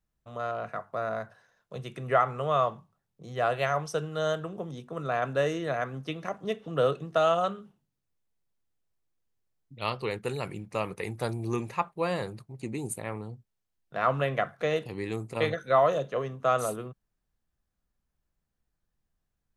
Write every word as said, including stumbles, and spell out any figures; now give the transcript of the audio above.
Mà học à, quản trị kinh doanh đúng không? Bây giờ ra ông xin ờ, đúng công việc của mình làm đi, làm chân thấp nhất cũng được, intern. Đó, tôi đang tính làm intern mà tại intern lương thấp quá, tôi cũng chưa biết làm sao nữa. Là ông đang gặp cái Tại vì lương cái intern, rắc rối ở chỗ intern là lương